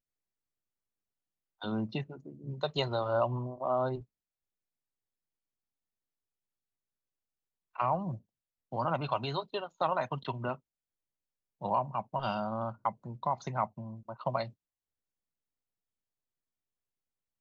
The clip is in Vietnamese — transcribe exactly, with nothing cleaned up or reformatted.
Ừ, chứ tất nhiên rồi ông ơi. Không, ủa nó là vi khuẩn virus chứ nó- sao nó lại côn trùng được? Ủa ông học hả? Học có học sinh học mà không vậy?